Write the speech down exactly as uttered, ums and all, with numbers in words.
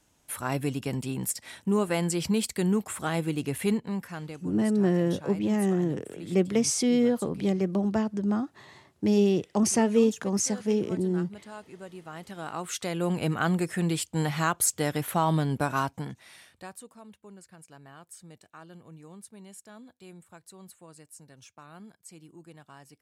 Freiwilligendienst. Nur wenn sich nicht genug Freiwillige finden, kann der Bundestag Même, ou bien les blessures, ou bien les bombardements. Mais on savait qu'on servait une... Nachmittag über die weitere Aufstellung im angekündigten Herbst der Reformen beraten. Dazu kommt Bundeskanzler Merz mit allen Unionsministern, dem Fraktionsvorsitzenden Spahn, C D U-Generalsekretär